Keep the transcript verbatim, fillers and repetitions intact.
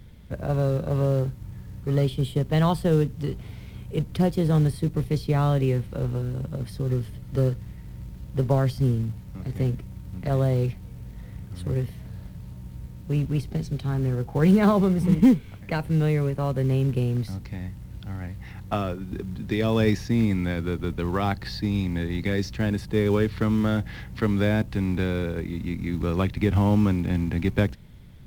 of a, of a relationship, and also it, it touches on the superficiality of of, a, of sort of the the bar scene. Okay. I think okay. L A sort of. We we spent some time there recording albums and okay. got familiar with all the name games. Okay, all right. Uh, the, the L A scene, the, the the the rock scene. Are you guys trying to stay away from uh, from that? And uh, you you uh, like to get home and and uh, get back to